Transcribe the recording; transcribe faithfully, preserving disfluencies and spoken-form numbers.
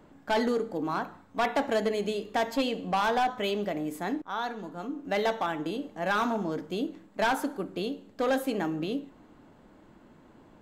கல்லூர் குமார், வட்ட பிரதிநிதி தச்சை பாலா பிரேம் கணேசன், ஆறுமுகம், வெள்ளப்பாண்டி, ராமமூர்த்தி, ராசுக்குட்டி, துளசி நம்பி,